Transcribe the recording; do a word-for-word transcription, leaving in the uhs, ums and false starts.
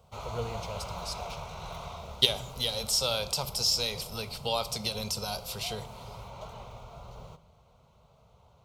a really interesting discussion. Yeah, yeah, it's uh, tough to say. Like, we'll have to get into that for sure.